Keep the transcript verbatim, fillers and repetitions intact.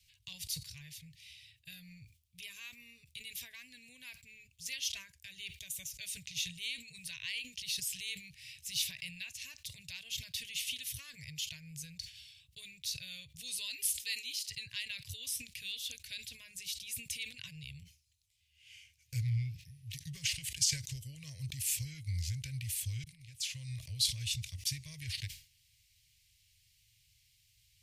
aufzugreifen. Ähm, wir haben in den vergangenen Monaten sehr stark erlebt, dass das öffentliche Leben, unser eigentliches Leben, sich verändert hat und dadurch natürlich viele Fragen entstanden sind. Und äh, wo sonst, wenn nicht in einer großen Kirche, könnte man sich diesen Themen annehmen? Ähm, die Überschrift ist ja Corona und die Folgen. Sind denn die Folgen jetzt schon ausreichend absehbar? Wir stecken